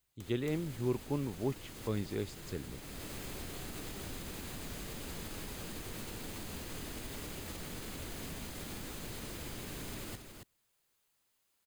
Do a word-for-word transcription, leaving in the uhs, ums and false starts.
ییٚلہِ أمۍ ہیوٚر کُن وُچھ پٔنٛزۍ ٲسۍ ژٔلمٕتۍ۔